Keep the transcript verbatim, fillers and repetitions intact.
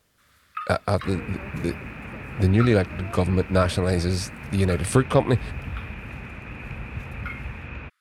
Uh, uh, the, the, the newly elected government nationalises the United Fruit Company.